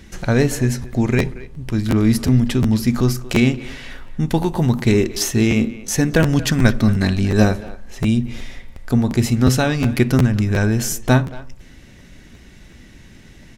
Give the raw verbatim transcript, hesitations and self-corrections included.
A veces ocurre, pues lo he visto en muchos músicos, que un poco como que se centran mucho en la tonalidad, ¿sí? Como que si no saben en qué tonalidad está,